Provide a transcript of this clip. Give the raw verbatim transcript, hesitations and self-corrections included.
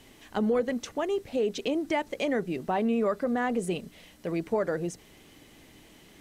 A more than twenty page in-depth interview by New Yorker magazine. The reporter who's